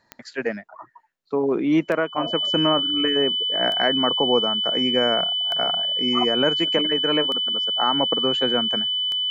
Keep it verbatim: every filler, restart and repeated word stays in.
Next ಡೇನೆ. So ಈ ತರ concepts ಅನ್ನು ಅದ್ರಲ್ಲಿ ಆಡ್ ಮಾಡ್ಕೋಬಹುದಾ ಅಂತ. ಈಗ ಈ ಅಲರ್ಜಿಕ್ ಎಲ್ಲ ಇದ್ರಲ್ಲೇ ಬರುತ್ತಲ್ಲ ಸರ್, ಆಮ ಪ್ರದೋಷಜ ಅಂತಾನೆ.